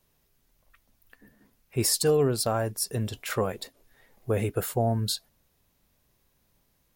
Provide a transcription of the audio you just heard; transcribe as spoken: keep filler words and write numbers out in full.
He still resides in Detroit, where he performs